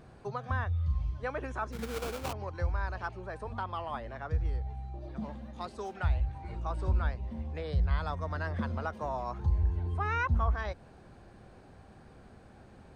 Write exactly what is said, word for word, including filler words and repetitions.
ถูกมากๆยังไม่ถึงสามสิบนาทีเลยทุกอย่างหมดเร็วมากนะครับสงสัยส้มตำอร่อยนะครับพี่พี่ขอซูมหน่อยขอซูมหน่อยนี่นะเราก็มานั่งหั่นมะละกอฟ้าเขาให้